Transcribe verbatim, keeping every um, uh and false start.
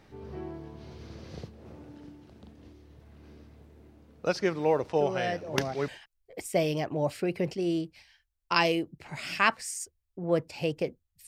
Let's give the Lord a full hand. We, we... Saying it more frequently, I perhaps would take it